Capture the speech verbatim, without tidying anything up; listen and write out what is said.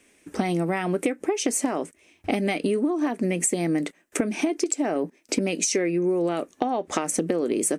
playing around with their precious health, and that you will have them examined from head to toe to make sure you rule out all possibilities of